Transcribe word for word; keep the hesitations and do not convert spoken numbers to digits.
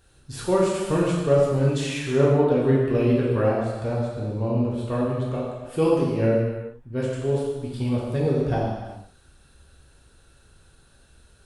The scorched furnace-breath winds shriveled every blade of grass, dust, and the moan of starving stock filled the air. Vegetables became a thing of the past.